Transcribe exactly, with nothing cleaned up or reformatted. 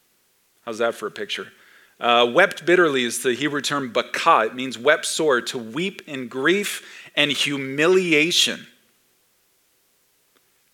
How's that for a picture? Uh, wept bitterly is the Hebrew term bakah. It means wept sore, to weep in grief and humiliation.